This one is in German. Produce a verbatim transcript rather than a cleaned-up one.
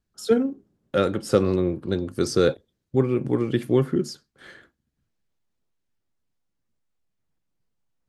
Bist du hin? Äh, gibt es da eine, eine gewisse, wo du, wo du dich wohlfühlst?